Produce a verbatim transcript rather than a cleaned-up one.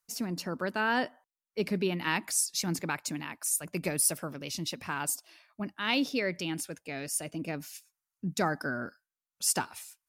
to interpret that, it could be an ex. She wants to go back to an ex, like the ghosts of her relationship past. When I hear Dance with Ghosts, I think of darker stuff.